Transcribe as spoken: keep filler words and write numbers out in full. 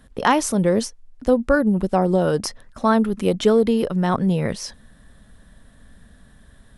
The Icelanders, though burdened with our loads, climbed with the agility of mountaineers.